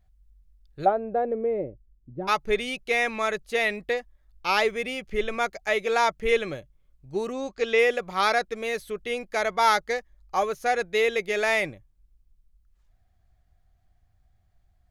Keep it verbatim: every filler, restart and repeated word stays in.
लन्दनमे, जाफरीकेँ merchant Ivory फिल्मक अगिला film 'गुरू'क लेल भारतमे शूटिङ्ग करबाक अवसर देल गेलनि।